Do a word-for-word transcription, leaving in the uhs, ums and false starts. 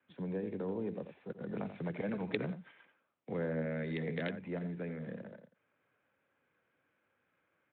الموسم الجاي كده هو يبقى بيلعب في مكانه وكده ويعدي يعني زي